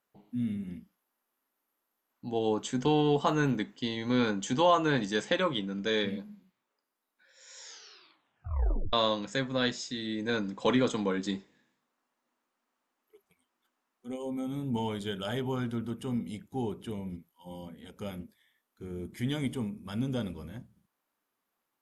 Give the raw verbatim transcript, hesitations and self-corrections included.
음, 뭐 주도하는 느낌은 주도하는 이제 세력이 있는데 음. 랑 세븐아이씨는 거리가 좀 멀지. 그러면은 뭐 이제 라이벌들도 좀 있고 좀, 어, 약간 그 균형이 좀 맞는다는 거네.